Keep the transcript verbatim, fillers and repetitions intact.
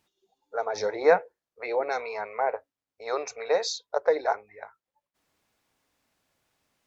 La majoria viuen a Myanmar i uns milers a Tailàndia.